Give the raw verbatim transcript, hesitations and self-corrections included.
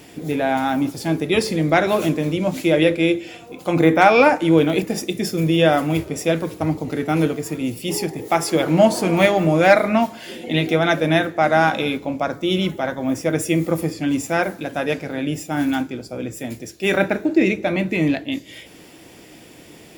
de la administración anterior, sin embargo entendimos que había que concretarla y bueno, este es, este es un día muy especial porque estamos concretando lo que es el edificio, este espacio hermoso, nuevo, moderno, en el que van a tener para eh, compartir y para, como decía recién, profesionalizar la tarea que realizan ante los adolescentes, que repercute directamente en, la, en